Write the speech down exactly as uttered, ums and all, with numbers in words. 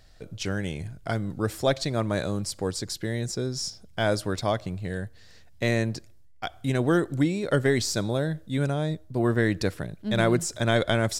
journey. I'm reflecting on my own sports experiences as we're talking here. And, you know, we're, we are very similar, you and I, but we're very different. Mm-hmm. And I would, and I, and I've,